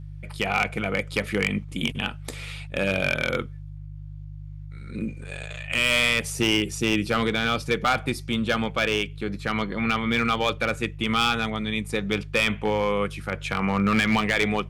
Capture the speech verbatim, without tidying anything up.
vecchia, che la vecchia Fiorentina. Eh, eh sì, sì, diciamo che dalle nostre parti spingiamo parecchio, diciamo che una, almeno una volta alla settimana, quando inizia il bel tempo, ci facciamo, non è magari molto